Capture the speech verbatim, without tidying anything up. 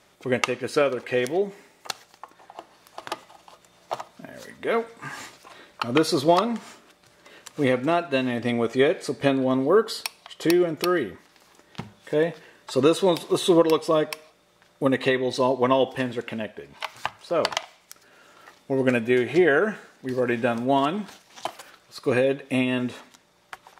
We're going to take this other cable. There we go. Now this is one we have not done anything with yet, so pin one works, two and three. Okay, so this one's this is what it looks like when the cables all when all pins are connected. So what we're going to do here, we've already done one. Let's go ahead and